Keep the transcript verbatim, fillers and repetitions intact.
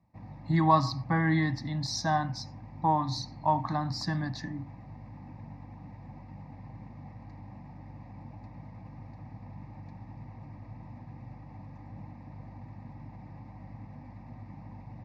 He was buried in Saint Paul's, Oakland Cemetery.